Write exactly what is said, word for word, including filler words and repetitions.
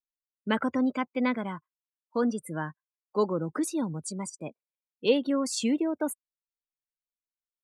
誠に勝手ながら、本日は午後ろくじをもちまして、営業終了と